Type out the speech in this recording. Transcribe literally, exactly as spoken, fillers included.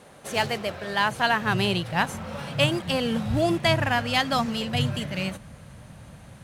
Desde Plaza Las Américas en el Junte Radial dos mil veintitrés.